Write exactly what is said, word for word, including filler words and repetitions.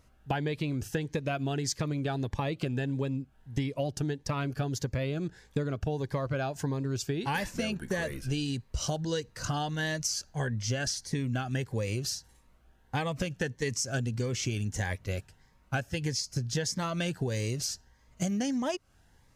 by making him think that that money's coming down the pike, and then when the ultimate time comes to pay him, they're going to pull the carpet out from under his feet? I think that, that the public comments are just to not make waves. I don't think that it's a negotiating tactic. I think it's to just not make waves, and they might